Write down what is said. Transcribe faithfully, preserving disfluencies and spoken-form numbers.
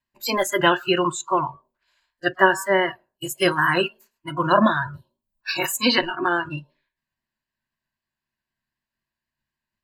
Přinese další rum s kolou. Zeptá se, jestli light nebo normální. Jasně, že normální.